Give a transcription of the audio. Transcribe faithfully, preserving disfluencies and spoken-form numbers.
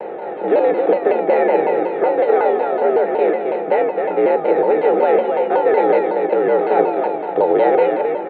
You need to put this damage from the ground to your skin, then the edges with your weight underneath to your heart. So we are ready.